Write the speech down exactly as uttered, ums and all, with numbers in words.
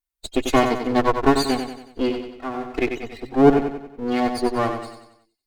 Стучались на вопросы, и а, третьи фигуры не отзывались.